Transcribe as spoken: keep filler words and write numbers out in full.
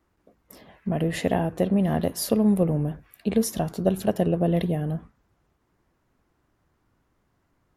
Ma riuscirà a terminare solo un volume, illustrato dal fratello Valeriano.